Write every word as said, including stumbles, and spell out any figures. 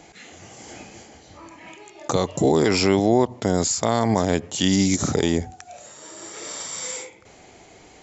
какое животное самое тихое